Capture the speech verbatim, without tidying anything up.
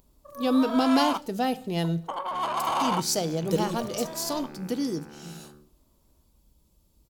Ja, man märkte verkligen det du säger. De här hade ett sånt driv.